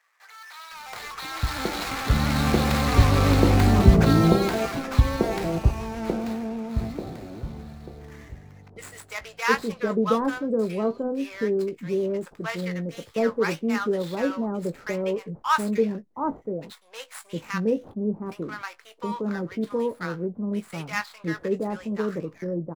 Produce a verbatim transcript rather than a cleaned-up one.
This is Debbie Dachinger. Welcome, Welcome, welcome to Years to Dream. It's a pleasure to be here right now. The show is trending in Austria, which makes me happy. Think where my people are originally from. We say Dachinger, but it's really